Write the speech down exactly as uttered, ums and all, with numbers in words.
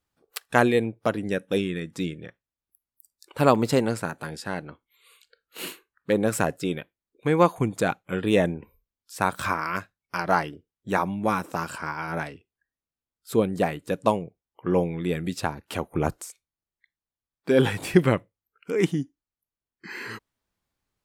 การเรียนปริญญาตรีในจีนเนี่ยถ้าเราไม่ใช่นักศึกษาต่างชาติเนาะเป็นนักศึกษาจีนเนี่ยไม่ว่าคุณจะเรียนสาขาอะไรย้ำว่าสาขาอะไรส่วนใหญ่จะต้องลงเรียนวิชาแคลคูลัสเป็นอะไรที่แบบเฮ้ย